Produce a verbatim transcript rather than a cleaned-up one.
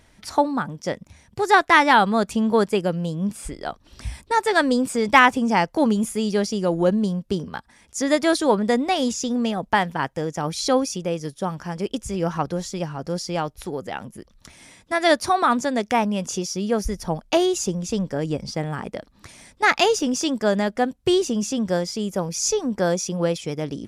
匆忙症，不知道大家有没有听过这个名词哦？那这个名词大家听起来顾名思义就是一个文明病嘛，指的就是我们的内心没有办法得着休息的一种状况，就一直有好多事要好多事要做这样子。那这个匆忙症的概念其实又是从 A 型性格衍生来的。那 A 型性格呢，跟 B 型性格是一种性格行为学的理